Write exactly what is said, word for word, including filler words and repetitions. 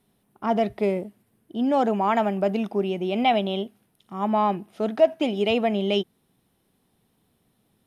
அதற்கு இன்னொரு மாணவன் பதில் கூறியது என்னவெனில், ஆமாம், சொர்க்கத்தில் இறைவன் இல்லை.